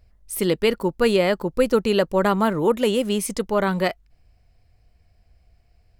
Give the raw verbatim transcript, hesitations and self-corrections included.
சில பேர் குப்பைய குப்பை தொட்டியில போடாம ரோட்லயே வீசிட்டு போறாங்க.